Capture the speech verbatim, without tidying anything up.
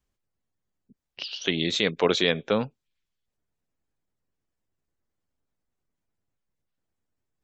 Sí, cien por ciento.